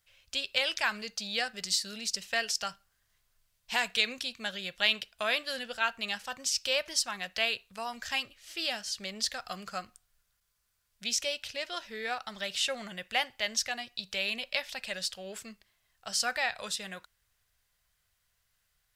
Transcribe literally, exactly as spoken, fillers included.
Det er ældgamle diger ved det sydligste Falster. Her gennemgik Marie Brink øjenvidneberetninger fra den skæbnesvangre dag, hvor omkring firs mennesker omkom. Vi skal i klippet høre om reaktionerne blandt danskerne i dagene efter katastrofen, og så gør Oceanograf